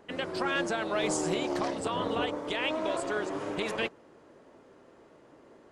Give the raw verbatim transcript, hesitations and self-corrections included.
In the Trans Am races, he comes on like gangbusters. He's been